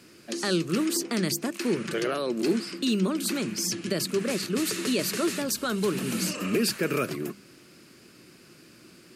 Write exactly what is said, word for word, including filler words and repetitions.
El blues en estat pur. T'agrada el blues? I molts més. Descobreix-los i escolta'ls quan vulguis. Més Cat Ràdio.